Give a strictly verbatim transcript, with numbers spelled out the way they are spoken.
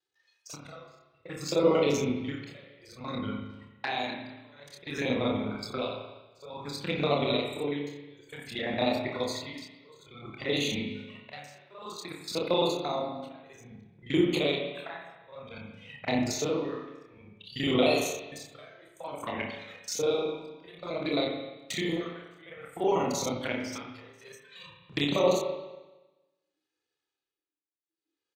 It's so amazing. U K is London, and is in London as well. So this thing will be like forty to fifty, and that's because he's close to the location. And suppose if suppose um is in U K, London, and the server in U S is very far from it. So it's gonna be like two, three, or four in some kind of some cases because